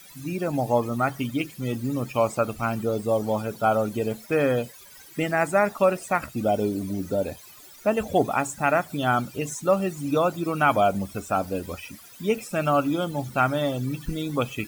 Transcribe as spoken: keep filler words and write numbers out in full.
زیر مقاومت یک میلیون و چهارصد و پنجاه هزار واحد قرار گرفته، به نظر کار سختی برای عبور داره. ولی خب از طرفی هم اصلاح زیادی رو نباید متصور باشید. یک سناریو محتمل میتونه این باشه